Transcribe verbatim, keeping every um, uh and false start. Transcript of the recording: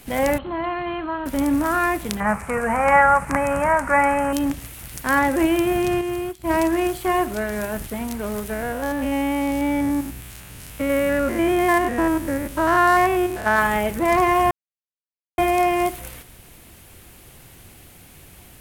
There's anyone large enough to help me a grain. I wish, I wish I were a single girl again. To be a hunter fight, I'd rather